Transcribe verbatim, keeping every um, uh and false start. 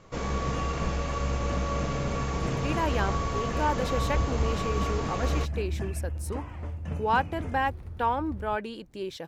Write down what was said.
क्रीडायाम् एकादश षट् निमेषेषु अवशिष्टेषु सत्सु क्वार्टर्ब्याक् टाम् ब्राडी इत्येषः